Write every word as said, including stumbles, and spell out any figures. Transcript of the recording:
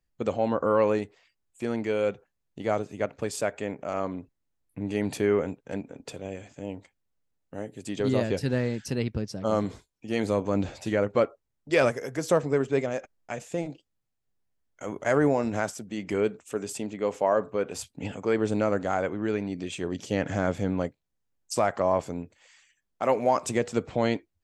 with a homer early, feeling good. You got to, you got to play second um, in game two and, and, and today, I think, right? Because D J was yeah, off. Yeah, today today he played second. Um, the games all blend together. But, yeah, like a good start from Gleyber's big. And I, I think everyone has to be good for this team to go far. But, you know, Gleyber's another guy that we really need this year. We can't have him, like, slack off. And I don't want to get to the point